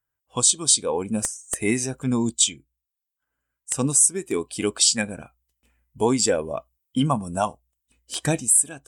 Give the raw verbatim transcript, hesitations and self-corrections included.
星々が織りなす静寂の宇宙。そのすべてを記録しながら、ボイジャーは今もなお、光すら